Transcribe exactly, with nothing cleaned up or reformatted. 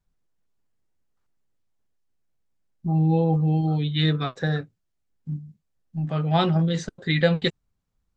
ओ हो, ये बात है। भगवान हमेशा फ्रीडम के